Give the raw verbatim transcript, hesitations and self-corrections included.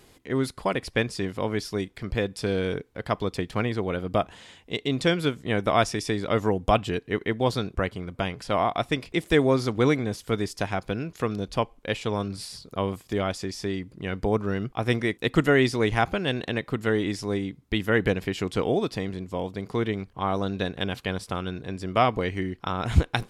it was quite expensive, obviously, compared to a couple of T twenties or whatever. But in terms of, you know, the I C C's overall budget, it, it wasn't breaking the bank. So I, I think if there was a willingness for this to happen from the top echelons of the I C C, you know, boardroom, I think it, it could very easily happen, and, and it could very easily be very beneficial to all the teams involved, including Ireland and, and Afghanistan and, and Zimbabwe, who uh, at,